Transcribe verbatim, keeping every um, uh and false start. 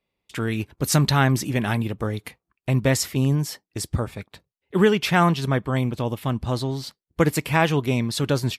but sometimes even I need a break. And Best Fiends is perfect. It really challenges my brain with all the fun puzzles, but it's a casual game so it doesn't